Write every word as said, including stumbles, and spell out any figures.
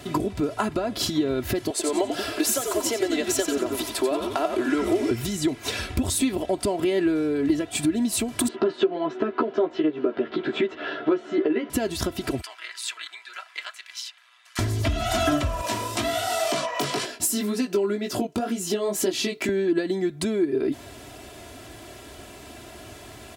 Groupe ABBA qui euh, fête en ce moment le cinquantième anniversaire de leur victoire à l'Eurovision. Pour suivre en temps réel euh, les actus de l'émission, tout se passe sur mon Insta, Quentin-Perki. Tout de suite, voici l'état du trafic en temps réel sur les lignes de la R A T P. Si vous êtes dans le métro parisien, sachez que la ligne deux... Euh,